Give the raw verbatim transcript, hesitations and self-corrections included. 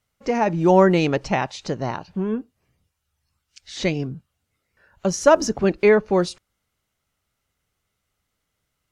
to have your name attached to that. Hmm? Shame. A subsequent Air Force